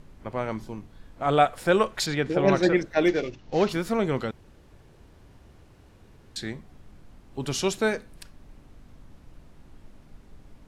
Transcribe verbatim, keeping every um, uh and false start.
Να πάνε να γαμηθούν. Αλλά θέλω, ξέρεις γιατί θέλω να ξέρω. Δεν καλύτερος. Όχι, δεν θέλω να γίνω καλύτερος. Ούτως ώστε